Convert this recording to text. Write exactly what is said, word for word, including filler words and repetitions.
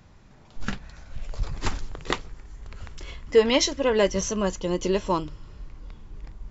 ты умеешь отправлять смски на телефон